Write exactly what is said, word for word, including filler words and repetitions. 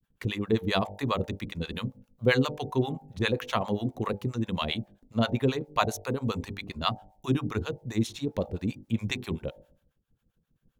മേഖലയുടെ വ്യാപ്തി വർദ്ധിപ്പിക്കുന്നതിനും വെള്ളപ്പൊക്കവും ജലക്ഷാമവും കുറയ്ക്കുന്നതിനുമായി നദികളെ പരസ്പരം ബന്ധിപ്പിക്കുന്ന ഒരു ബൃഹദ് ദേശീയ പദ്ധതി ഇന്ത്യയ്ക്കുണ്ട്.